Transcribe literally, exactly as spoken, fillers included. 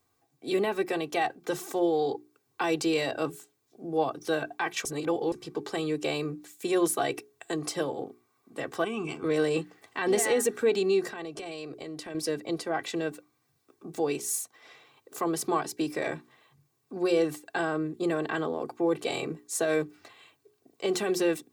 you're never going to get the full idea of what the actual or people playing your game feels like until they're playing it, really. And this yeah. is a pretty new kind of game in terms of interaction of voice from a smart speaker with, um, you know, an analog board game. So in terms of